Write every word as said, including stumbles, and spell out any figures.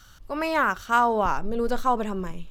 ก็ไม่อยากเข้าอ่ะไม่รู้จะเข้าไปทำไม